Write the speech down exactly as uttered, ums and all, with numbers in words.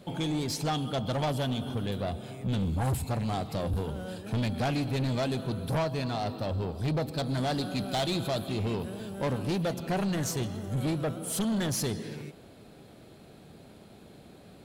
के लिए इस्लाम का दरवाजा नहीं खुलेगा। हमें माफ करना आता हो, हमें गाली देने वाले को दुआ देना आता हो, गीबत करने वाले की तारीफ आती हो, और गीबत करने से, गीबत सुनने से